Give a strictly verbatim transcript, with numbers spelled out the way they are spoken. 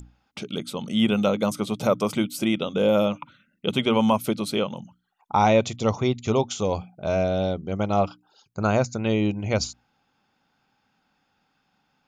liksom, i den där ganska så täta slutstriden. Det är, jag tyckte det var maffigt att se honom. Nej, jag tyckte det var skitkul också. Eh, jag menar, den här hästen är ju en häst